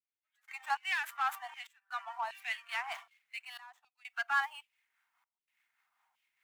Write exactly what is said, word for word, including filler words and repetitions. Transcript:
इसके चलते आसपास नशे शुद्ध का माहौल फैल गया है, लेकिन लाश का कोई पता नहीं।